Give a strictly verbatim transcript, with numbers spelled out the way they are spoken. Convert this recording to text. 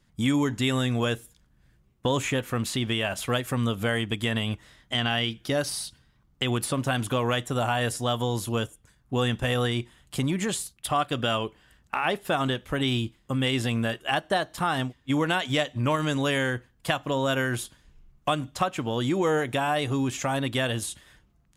you were dealing with bullshit from C V S right from the very beginning. And I guess it would sometimes go right to the highest levels with William Paley. Can you just talk about, I found it pretty amazing that at that time, you were not yet Norman Lear, capital letters, untouchable. You were a guy who was trying to get his